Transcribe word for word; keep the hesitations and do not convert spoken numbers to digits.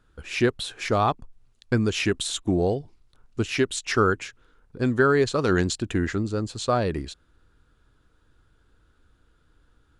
the ship's shop, and the ship's school, the ship's church, and various other institutions and societies.